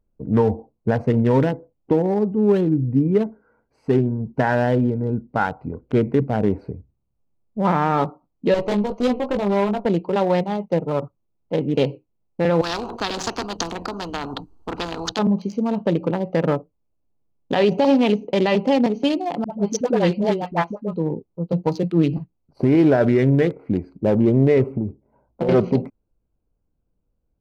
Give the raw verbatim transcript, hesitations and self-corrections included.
No, la señora todo el día sentada ahí en el patio. ¿Qué te parece? Wow, yo tengo tiempo que no veo una película buena de terror, te diré. Pero voy a buscar esa que me estás recomendando, porque me gustan muchísimo las películas de terror. ¿La viste en el, eh, la viste en el cine? Me dijiste que la viste en la casa con tu, con tu esposo y tu hija. Sí, la vi en Netflix, la vi en Netflix. Pero tú,